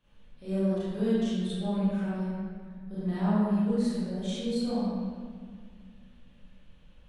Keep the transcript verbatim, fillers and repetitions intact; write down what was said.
Hale had heard Jim's warning cry, but now he was sure that she was gone.